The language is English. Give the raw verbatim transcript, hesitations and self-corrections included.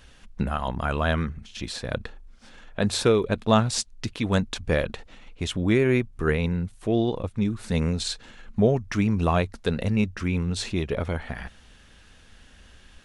"Now, my lamb," she said. And so at last Dickie went to bed, his weary brain full of new things, more dream-like than any dreams he had ever had.